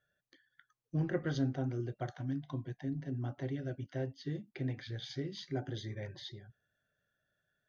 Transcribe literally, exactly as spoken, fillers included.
Un representant del departament competent en matèria d'habitatge que n'exerceix la presidència.